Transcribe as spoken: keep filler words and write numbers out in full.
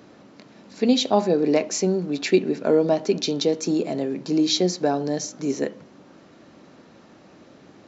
finish off your relaxing retreat with aromatic ginger tea and A delicious wellness dessert